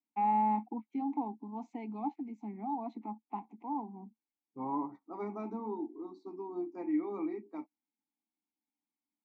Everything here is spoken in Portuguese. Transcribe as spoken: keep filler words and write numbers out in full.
Ah, curti um pouco. Você gosta de São João? Gosta de ir para Parque do Povo? Gosto. Na verdade, eu, eu sou do interior ali,